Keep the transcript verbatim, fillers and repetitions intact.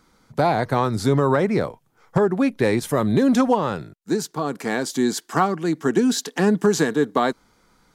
Back on Zoomer Radio. Heard weekdays from noon to one. This podcast is proudly produced and presented by